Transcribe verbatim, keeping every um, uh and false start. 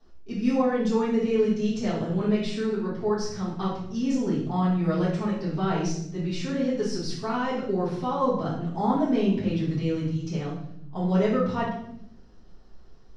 If you are enjoying the Daily Detail and want to make sure the reports come up easily on your electronic device, then be sure to hit the subscribe or follow button on the main page of the Daily Detail on whatever pod